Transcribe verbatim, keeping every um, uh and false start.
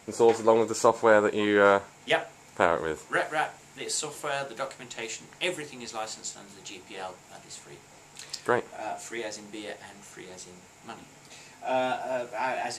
installed along with the software that you uh, yep. pair it with. RepRap, the software, the documentation, everything is licensed under the G P L and is free. Great. Uh, free as in beer and free as in money. Uh, uh, as